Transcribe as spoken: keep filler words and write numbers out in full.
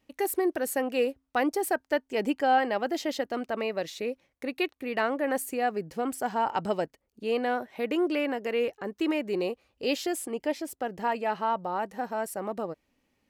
एकस्मिन् प्रसङ्गे पञ्चसप्तत्यधिक नवदशशतं तमे वर्षे क्रिकेट् क्रीडाङ्गणस्य विध्वंसः अभवत्, येन हेडिङ्ग्ले नगरे अन्तिमे दिने एशस् निकषस्पर्धायाः बाधः समभवत्।